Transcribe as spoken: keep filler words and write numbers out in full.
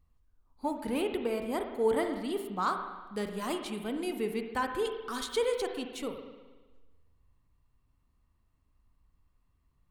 હું great barrier coral રીફમાં દરિયાઈ જીવનની વિવિધતાથી આશ્ચર્યચકિત છું.